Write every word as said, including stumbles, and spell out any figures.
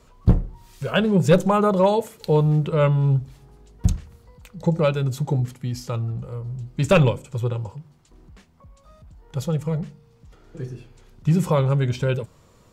Wir einigen uns jetzt mal da drauf und ähm, gucken halt in der Zukunft, wie es dann, ähm, wie es dann läuft, was wir dann machen. Das waren die Fragen? Richtig. Diese Fragen haben wir gestellt.